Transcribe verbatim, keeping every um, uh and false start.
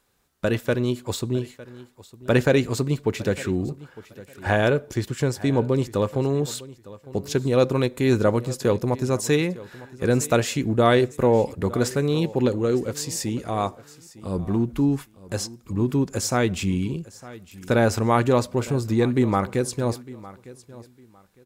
periferních osobních, periferních osobních počítačů, her, příslušenství mobilních telefonů, potřební elektroniky, zdravotnictví a automatizaci, jeden starší údaj pro dokreslení podle údajů F C C a Bluetooth, Bluetooth S I G, které shromáždila společnost D N B Markets, měla